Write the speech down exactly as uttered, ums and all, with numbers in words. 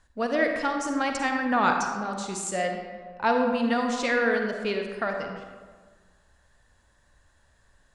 Whether it comes in my time or not, Malchus said, I will be no sharer in the fate of Carthage.